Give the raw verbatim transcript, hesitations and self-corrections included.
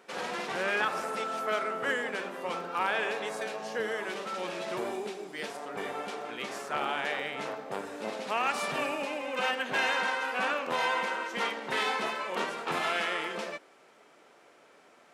Lass dich verwöhnen von all diesen Schönen und du wirst glücklich sein. Hast du dein Herz